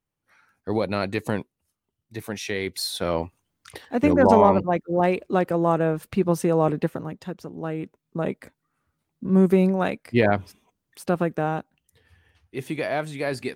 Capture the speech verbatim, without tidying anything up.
or whatnot, different different shapes. So I think there's long... a lot of like light, like a lot of people see a lot of different like types of light, like moving, like yeah, stuff like that. If you guys, as you guys get